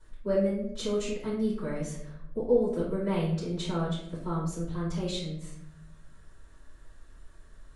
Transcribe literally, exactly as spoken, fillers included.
Women, children and Negroes were all that remained in charge of the farms and plantations.